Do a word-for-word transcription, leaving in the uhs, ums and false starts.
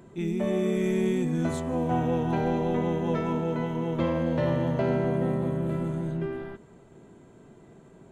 is wrong.